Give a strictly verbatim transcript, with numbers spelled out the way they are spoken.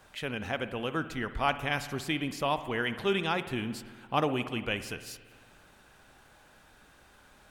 and have it delivered to your podcast receiving software, including iTunes, on a weekly basis.